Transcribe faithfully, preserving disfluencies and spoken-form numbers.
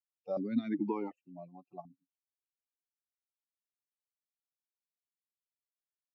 باين عليك ضايع في المعلومات العامة.